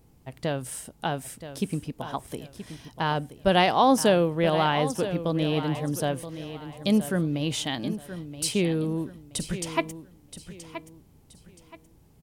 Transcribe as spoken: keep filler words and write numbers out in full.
of of keeping people healthy. Uh, but I also realize what people need in terms of information to to protect to protect